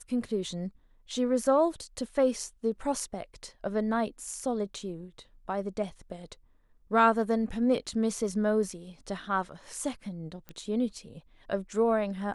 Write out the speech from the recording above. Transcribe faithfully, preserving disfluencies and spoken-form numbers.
conclusion, she resolved to face the prospect of a night's solitude by the deathbed, rather than permit Missus Mosey to have a second opportunity of drawing her